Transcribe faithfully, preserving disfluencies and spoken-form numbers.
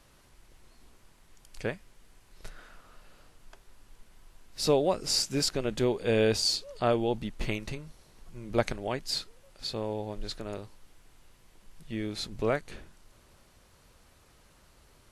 Okay. So what's this gonna do is I will be painting in black and white. So I'm just gonna use black.